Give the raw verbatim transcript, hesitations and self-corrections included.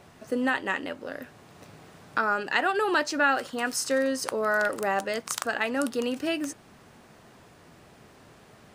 with a nut nut nibbler. Um, I don't know much about hamsters or rabbits, but I know guinea pigs